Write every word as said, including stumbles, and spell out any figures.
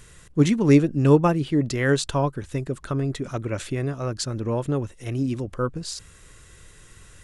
Would you believe it? Nobody here dares talk or think of coming to Agrafena Alexandrovna with any evil purpose.